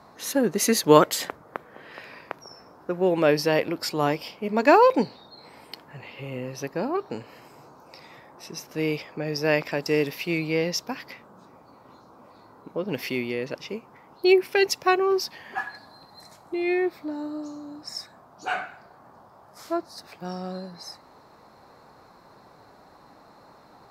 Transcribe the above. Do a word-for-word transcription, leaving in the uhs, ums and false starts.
So this is what the wall mosaic looks like in my garden. And here's a garden. This is the mosaic I did a few years back. More than a few years actually. New fence panels, new flowers, lots of flowers.